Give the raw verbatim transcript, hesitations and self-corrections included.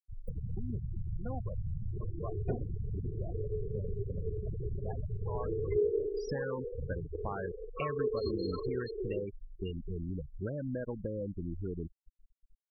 Nobody. That guitar sound that inspires everybody when you hear it today in, in you know, glam metal bands, and you hear it in